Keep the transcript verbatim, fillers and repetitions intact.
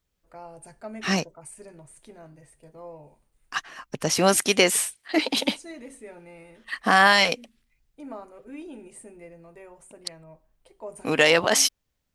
とか雑貨巡はい。りとかするの好きなんですけど、私も好きです。楽しいですよね。はい。今あのウィーンに住んでるので、オーストリアの結構雑貨屋さん羨ましい。